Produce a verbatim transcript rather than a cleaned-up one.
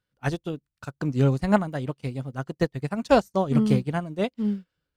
아직도 가끔 네 얼굴 생각난다 이렇게 얘기해서 나 그때 되게 상처였어 이렇게 음. 얘기를 하는데 음.